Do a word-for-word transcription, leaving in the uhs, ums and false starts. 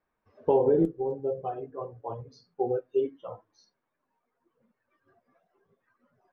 Powell won the fight on points over eight rounds.